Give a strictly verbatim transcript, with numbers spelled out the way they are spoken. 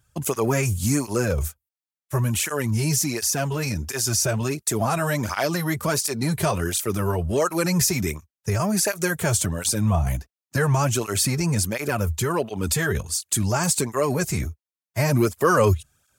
for the way you live. From ensuring easy assembly and disassembly to honoring highly requested new colors for their award-winning seating, they always have their customers in mind. Their modular seating is made out of durable materials to last and grow with you. And with Burrow,